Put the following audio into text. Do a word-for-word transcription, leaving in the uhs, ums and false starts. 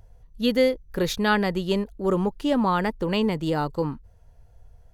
இது கிருஷ்ணா நதியின் ஒரு முக்கியமான துணை நதியாகும்.